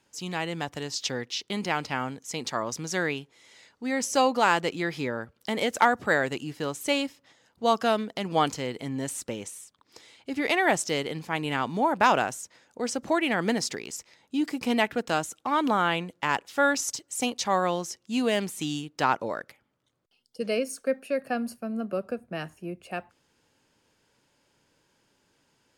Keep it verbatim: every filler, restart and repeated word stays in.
United Methodist Church in downtown Saint Charles, Missouri. We are so glad that you're here, and it's our prayer that you feel safe, welcome, and wanted in this space. If you're interested in finding out more about us or supporting our ministries, you can connect with us online at first st charles u m c dot org. Today's scripture comes from the book of Matthew, chapter